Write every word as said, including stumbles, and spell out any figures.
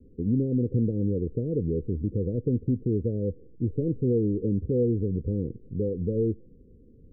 But you know I'm going to come down the other side of this is because I think teachers are essentially employees of the parents. They, they